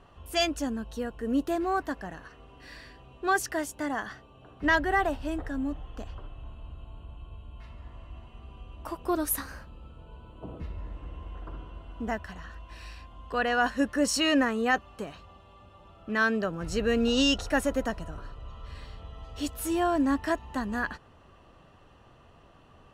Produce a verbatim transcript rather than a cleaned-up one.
センちゃんの記憶見てもうたから、もしかしたら殴られへんかもって。心さんだから、これは復讐なんやって何度も自分に言い聞かせてたけど、必要なかったな。